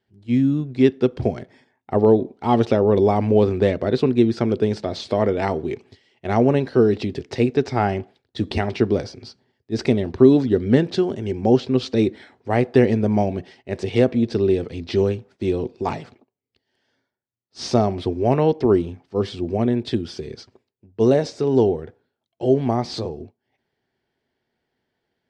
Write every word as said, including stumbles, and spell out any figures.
You get the point. I wrote, obviously I wrote a lot more than that, but I just want to give you some of the things that I started out with. And I want to encourage you to take the time to count your blessings. This can improve your mental and emotional state right there in the moment and to help you to live a joy-filled life. Psalms one oh three verses one and two says, "Bless the Lord, O my soul,